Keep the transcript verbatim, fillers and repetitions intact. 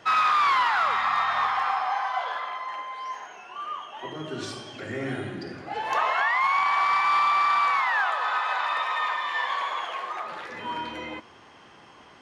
How about this band?